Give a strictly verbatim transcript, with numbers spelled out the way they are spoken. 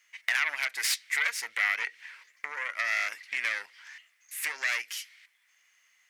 and I don't have to stress about it or, uh, you know, feel like